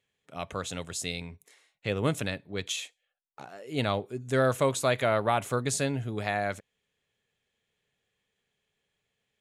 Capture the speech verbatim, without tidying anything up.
uh, person overseeing Halo Infinite, which, uh, you know, there are folks like uh, Rod Ferguson who have